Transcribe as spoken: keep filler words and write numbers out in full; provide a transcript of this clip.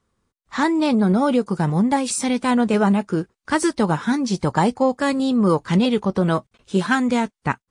藩念の能力が問題視されたのではなく、一人が判事と外交官任務を兼ねることの批判であった。